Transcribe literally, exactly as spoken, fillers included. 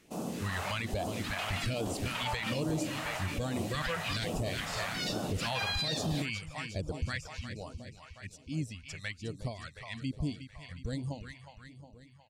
for your money back. Money back. Because with eBay Motors, you're burning rubber, not cash. With all the parts you need at the price you want, it's easy to make your car the M V P and bring home